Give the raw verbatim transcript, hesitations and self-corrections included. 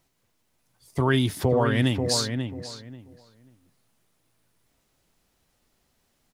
three, four three, innings. Four innings.